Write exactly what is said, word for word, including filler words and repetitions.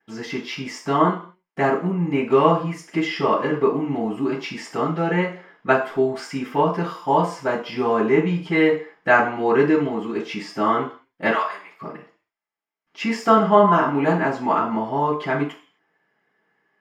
ارزش چیستان در اون نگاهی است که شاعر به اون موضوع چیستان داره و توصیفات خاص و جالبی که در مورد موضوع چیستان ارائه میکنه. چیستان ها معمولاً از معماها کمی